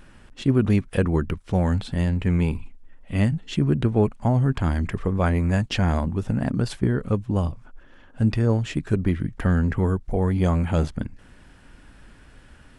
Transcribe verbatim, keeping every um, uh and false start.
She would leave Edward to Florence and to me, and she would devote all her time to providing that child with an atmosphere of love until she could be returned to her poor young husband.